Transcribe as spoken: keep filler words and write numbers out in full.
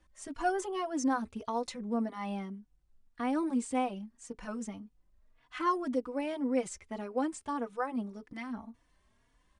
Supposing I was not the altered woman I am, I only say, supposing, how would the grand risk that I once thought of running look now?